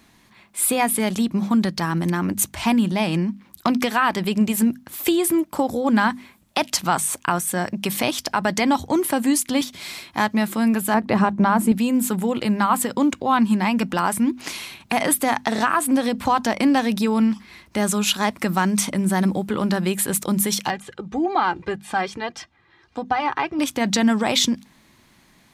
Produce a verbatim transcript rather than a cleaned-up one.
sehr, sehr lieben Hundedame namens Penny Lane und gerade wegen diesem fiesen Corona etwas außer Gefecht, aber dennoch unverwüstlich. Er hat mir vorhin gesagt, er hat Nasivin sowohl in Nase und Ohren hineingeblasen. Er ist der rasende Reporter in der Region, der so schreibgewandt in seinem Opel unterwegs ist und sich als Boomer bezeichnet, wobei er eigentlich der Generation